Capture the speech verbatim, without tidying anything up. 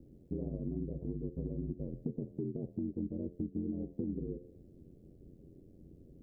la mandatul de parlamentar se fac în comparativ cu un alt congres.